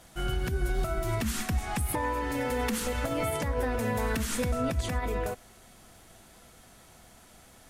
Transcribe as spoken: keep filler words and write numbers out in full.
When you're stuck on a mountain, you try to go